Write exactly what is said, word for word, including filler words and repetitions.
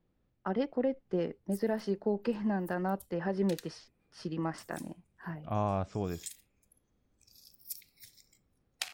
あれ、これって珍しい光景なんだなって初めてし知りましたね。はい。ああ、そうです。